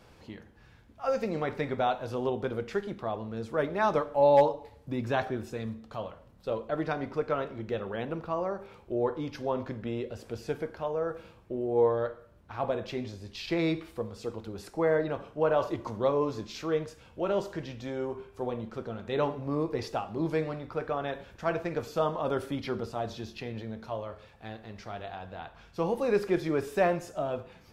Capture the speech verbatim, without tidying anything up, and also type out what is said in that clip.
here. Other thing you might think about as a little bit of a tricky problem is right now they're all the exactly the same color. So every time you click on it, you could get a random color, or each one could be a specific color, or how about it changes its shape from a circle to a square? You know, what else? It grows, it shrinks. What else could you do for when you click on it? They don't move, they stop moving when you click on it. Try to think of some other feature besides just changing the color and, and try to add that. So hopefully this gives you a sense of